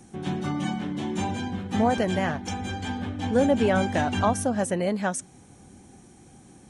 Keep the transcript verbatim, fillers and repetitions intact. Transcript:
More than that, Luna Bianca also has an in-house